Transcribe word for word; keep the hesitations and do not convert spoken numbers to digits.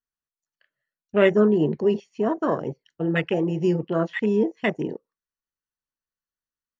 Roeddwn i'n gweithio ddoe, ond mae gen i ddiwrnod rhydd heddiw.